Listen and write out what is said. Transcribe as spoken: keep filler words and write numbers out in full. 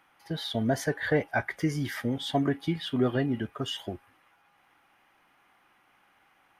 sont massacrés à Ctésiphon, semble-t-il sous le règne de Chosroë.